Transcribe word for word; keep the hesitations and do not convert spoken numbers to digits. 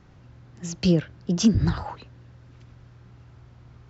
сбер иди нахуй